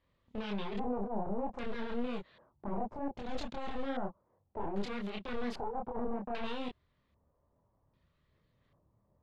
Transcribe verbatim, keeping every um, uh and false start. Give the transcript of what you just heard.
நான் எழுதுனது ஒண்ணு தெரியாதுன்னு படத்துல தெரிஞ்சு போறேன்னா தெரிஞ்சா வீட்டெல்லாம் சொல்ல போட மாட்டானே.